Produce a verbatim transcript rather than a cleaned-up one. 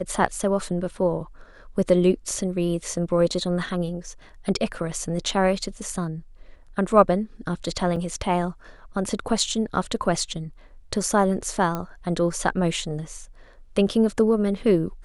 had sat so often before, with the lutes and wreaths embroidered on the hangings, and Icarus and the chariot of the sun, and Robin, after telling his tale, answered question after question, till silence fell, and all sat motionless, thinking of the woman who,